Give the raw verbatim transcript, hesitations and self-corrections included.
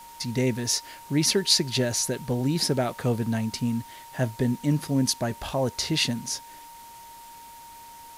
Davis, research suggests that beliefs about COVID nineteen have been influenced by politicians.